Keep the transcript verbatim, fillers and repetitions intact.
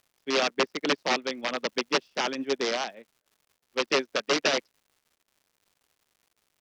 we are basically solving one of the biggest challenge with A I, which is the data